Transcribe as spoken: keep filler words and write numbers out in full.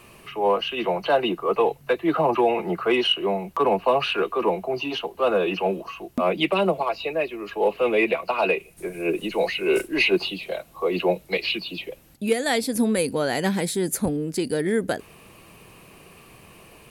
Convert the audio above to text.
说是一种战力格斗，在对抗中你可以使用各种方式、各种攻击手段的一种武术。呃，一般的话，现在就是说分为两大类，就是一种是日式踢拳和一种美式踢拳。原来是从美国来的，还是从这个日本？